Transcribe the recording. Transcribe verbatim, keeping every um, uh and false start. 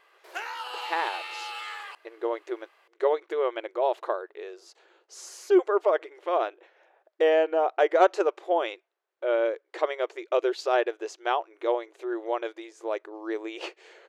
paths, and going through them, going through them in a golf cart is super fucking fun. And uh, I got to the point, uh, coming up the other side of this mountain, going through one of these like really,